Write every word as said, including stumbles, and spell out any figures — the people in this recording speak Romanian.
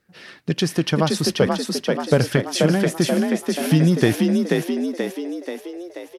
Deci este ceva deci este suspect. Ceva suspect. Perfecțiunea este finită, finită, finită, finită, finită.